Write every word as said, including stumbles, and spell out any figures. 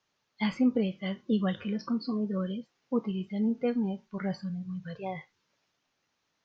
Las empresas, igual que los consumidores, utilizan Internet por razones muy variadas.